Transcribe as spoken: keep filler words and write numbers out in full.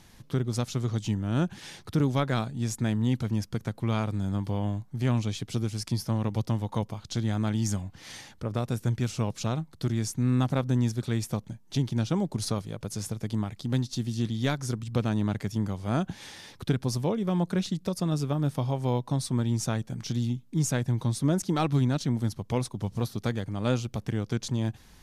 którego zawsze wychodzimy, który, uwaga, jest najmniej pewnie spektakularny, no bo wiąże się przede wszystkim z tą robotą w okopach, czyli analizą, prawda? To jest ten pierwszy obszar, który jest naprawdę niezwykle istotny. Dzięki naszemu kursowi A P C Strategii Marki będziecie wiedzieli, jak zrobić badanie marketingowe, które pozwoli wam określić to, co nazywamy fachowo consumer insightem, czyli insightem konsumenckim, albo inaczej mówiąc po polsku, po prostu tak jak należy, patriotycznie,